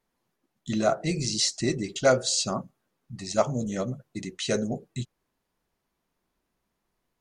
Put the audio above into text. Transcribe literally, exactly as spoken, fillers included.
Il a existé des clavecins, des harmoniums et des pianos équipés.